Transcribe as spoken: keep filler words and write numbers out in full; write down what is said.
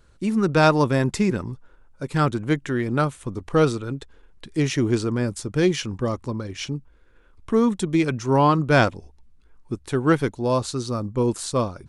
Even the Battle of Antietam accounted victory enough for the President to issue his Emancipation Proclamation, proved to be a drawn battle, with terrific losses on both sides.